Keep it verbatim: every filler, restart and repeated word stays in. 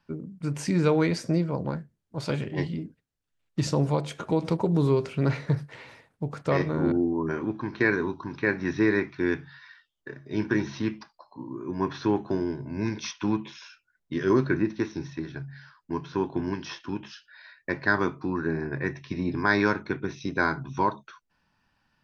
de decisão a esse nível, não é? Ou seja, É, e, e são votos que contam como os outros, não é? O que é, torna. o, o que me quer, o que me quer dizer é que, em princípio, uma pessoa com muitos estudos, e eu acredito que assim seja, uma pessoa com muitos estudos acaba por eh, adquirir maior capacidade de voto